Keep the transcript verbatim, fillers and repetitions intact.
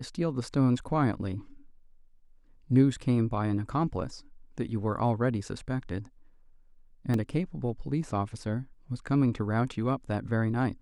steal the stones quietly. News came by an accomplice that you were already suspected, and a capable police officer was coming to rout you up that very night.